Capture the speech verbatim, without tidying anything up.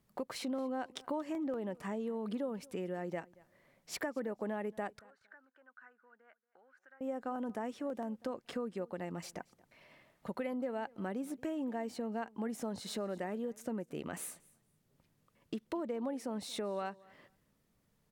各首脳が気候変動への対応を議論している間、シカゴで行われた投資家向けの会合でオーストラリア側の代表団と協議を行いました。国連ではマリズ・ペイン外相がモリソン首相の代理を務めています。一方でモリソン首相は